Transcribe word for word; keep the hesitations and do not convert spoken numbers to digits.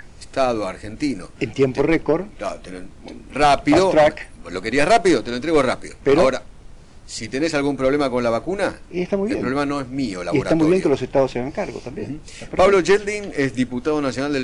Estado argentino. En tiempo récord. Claro, te lo, rápido. Lo querías rápido, te lo entrego rápido. Pero, ahora, si tenés algún problema con la vacuna, está muy bien. El problema no es mío, laboratorio. Y está muy bien que los estados se hagan cargo también. Uh-huh. Pablo Yeldin es diputado nacional del